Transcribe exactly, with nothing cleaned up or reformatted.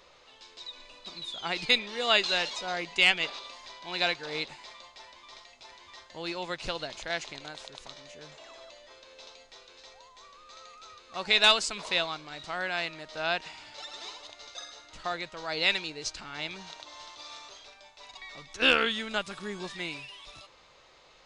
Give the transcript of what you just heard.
I'm so I didn't realize that. Sorry, damn it. Only got a grade. Well, we overkilled that trash can, that's for fucking sure. Okay, that was some fail on my part, I admit that. Target the right enemy this time. How dare you not agree with me?